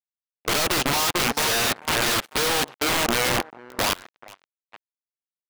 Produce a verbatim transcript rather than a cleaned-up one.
But others mock and say, and are filled with wine.